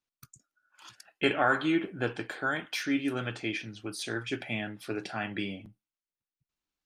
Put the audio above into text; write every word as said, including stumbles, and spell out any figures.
It argued that the current treaty limitations would serve Japan for the time being.